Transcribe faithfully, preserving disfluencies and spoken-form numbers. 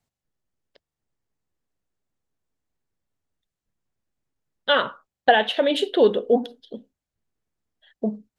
Ah, praticamente tudo. O, o-